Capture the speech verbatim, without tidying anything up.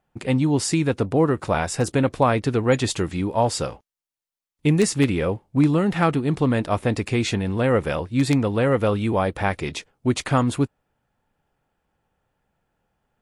and you will see that the border class has been applied to the register view also. In this video, we learned how to implement authentication in Laravel using the Laravel U I package, which comes with